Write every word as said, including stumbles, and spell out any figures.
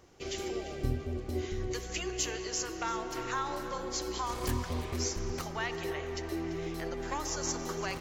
The future is about how those particles coagulate, and the process of coagulation